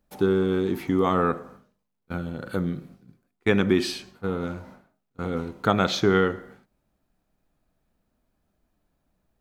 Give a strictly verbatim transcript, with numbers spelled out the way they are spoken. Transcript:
the, if you are uh, a cannabis uh, uh, connoisseur,